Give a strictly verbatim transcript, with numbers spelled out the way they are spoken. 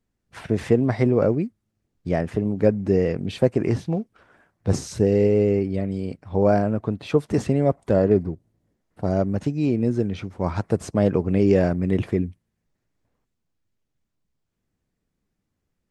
في فيلم حلو قوي. يعني الفيلم بجد مش فاكر اسمه، بس آه، يعني هو انا كنت شفت سينما بتعرضه، فما تيجي ننزل نشوفه حتى تسمعي الأغنية من الفيلم.